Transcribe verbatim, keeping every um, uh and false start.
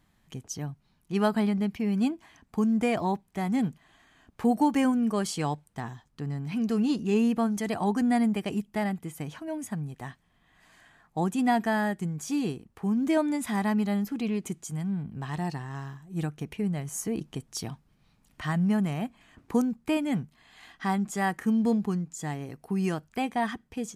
겠죠. 이와 관련된 표현인 본데 없다는 보고 배운 것이 없다 또는 행동이 예의범절에 어긋나는 데가 있다는 뜻의 형용사입니다. 어디 나가든지 본데 없는 사람이라는 소리를 듣지는 말아라 이렇게 표현할 수 있겠죠. 반면에 본때는 한자 근본 본자에 고이어 때가 합해진